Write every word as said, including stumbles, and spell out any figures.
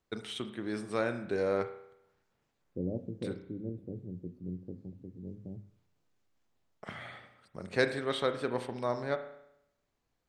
Präsident bestimmt gewesen sein, der, Der war auf der Präsident, ich weiß nicht, wer zu dem Zeitpunkt Präsident war. man kennt ihn wahrscheinlich aber vom Namen her.